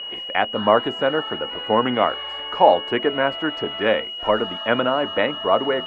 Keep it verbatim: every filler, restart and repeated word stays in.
if at the Marcus Center for the Performing Arts. Call Ticketmaster today, part of the M and I Bank Broadway